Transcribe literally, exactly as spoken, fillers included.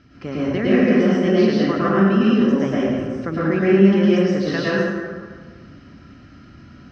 Okay, there is a destination for our media statements, from premium gifts to shows